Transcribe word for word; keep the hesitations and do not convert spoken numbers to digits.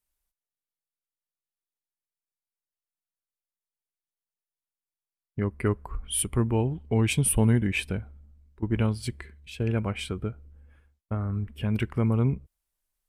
Yok yok. Super Bowl o işin sonuydu işte. Bu birazcık şeyle başladı. Em, Kendrick Lamar'ın